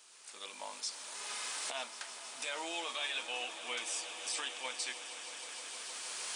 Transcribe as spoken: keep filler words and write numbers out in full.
for the Le Mans. Um, they're all available with three point two